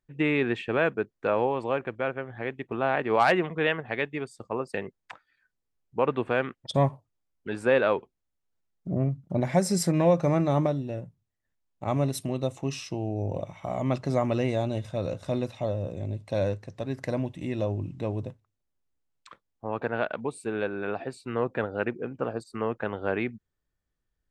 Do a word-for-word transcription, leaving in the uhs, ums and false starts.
دي للشباب انت وهو صغير كان بيعرف يعمل الحاجات دي كلها عادي، هو عادي ممكن يعمل الحاجات دي بس خلاص يعني، برضه فاهم، صح. مش زي الاول. مم. انا حاسس ان هو كمان عمل عمل اسمه ايه ده في وشه، عمل كذا عملية يعني خل- خلت ح... يعني ك... كانت طريقة كلامه تقيلة والجو ده. هو كان غ... بص، اللي لاحظت ان هو كان غريب امتى، لاحظت ان هو كان غريب